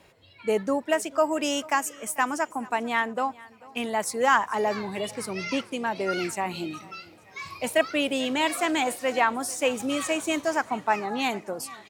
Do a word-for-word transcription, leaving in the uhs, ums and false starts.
de Duplas Psicojurídicas estamos acompañando en la ciudad a las mujeres que son víctimas de violencia de género. Este primer semestre llevamos seis mil seiscientos acompañamientos